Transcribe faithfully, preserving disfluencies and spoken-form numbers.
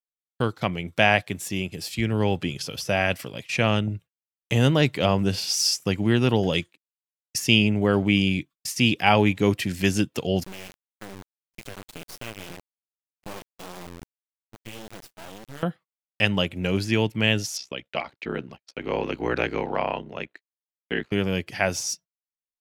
her coming back and seeing his funeral, being so sad for like Shun. And then like um this like weird little like scene where we see Aoi go to visit the old man. Her and like knows the old man's like doctor and like, like oh like where did I go wrong? Like very clearly like has